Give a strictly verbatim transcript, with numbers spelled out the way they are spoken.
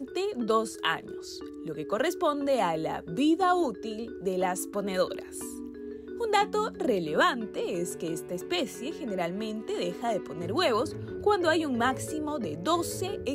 dos años, lo que corresponde a la vida útil de las ponedoras. Un dato relevante es que esta especie generalmente deja de poner huevos cuando hay un máximo de doce